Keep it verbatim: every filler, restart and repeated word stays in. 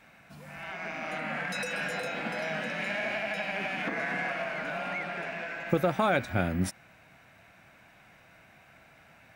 For the hired hands,